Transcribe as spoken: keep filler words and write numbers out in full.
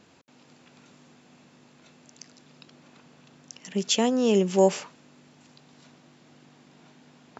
рычание львов